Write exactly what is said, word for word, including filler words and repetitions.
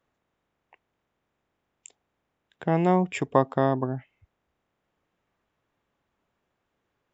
канал чупакабра